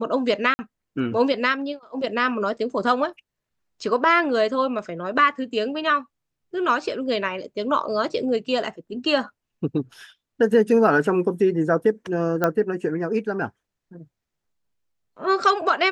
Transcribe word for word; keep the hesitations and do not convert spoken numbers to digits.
một ông Việt Nam, ừ. một ông Việt Nam nhưng ông Việt Nam mà nói tiếng phổ thông ấy, chỉ có ba người thôi mà phải nói ba thứ tiếng với nhau, cứ nói chuyện với người này lại tiếng nọ, nói chuyện người kia lại phải tiếng kia. Thế chứng tỏ là trong công ty thì giao tiếp uh, giao tiếp nói chuyện với nhau ít lắm à? Ừ, không, bọn em